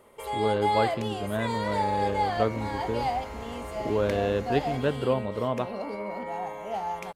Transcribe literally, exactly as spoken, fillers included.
وفايكنج زمان ودراجونز وكده. وبريكنج باد دراما دراما بحت.